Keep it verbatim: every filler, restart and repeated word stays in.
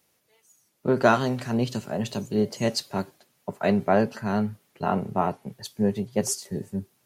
Bulgarien kann nicht auf einen Stabilitätspakt, auf einen Balkanplan warten, es benötigt jetzt Hilfe.